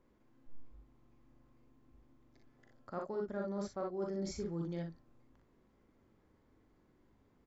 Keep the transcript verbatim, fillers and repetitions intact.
какой прогноз погоды на сегодня